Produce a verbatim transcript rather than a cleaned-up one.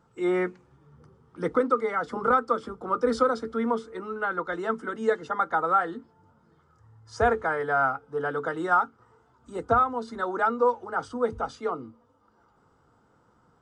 Eh, les cuento que hace un rato, hace como tres horas, estuvimos en una localidad en Florida que se llama Cardal, cerca de la, de la localidad, y estábamos inaugurando una subestación.